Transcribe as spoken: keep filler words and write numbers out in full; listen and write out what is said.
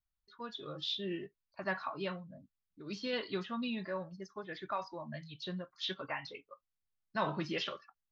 挫折是他在考验我们，有一些有时候命运给我们一些挫折是告诉我们你真的不适合干这个，那我会接受它。